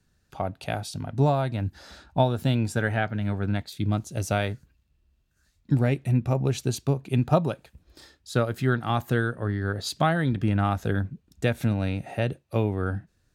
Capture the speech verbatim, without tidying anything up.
podcast and my blog and all the things that are happening over the next few months as I write and publish this book in public. So if you're an author or you're aspiring to be an author, definitely head over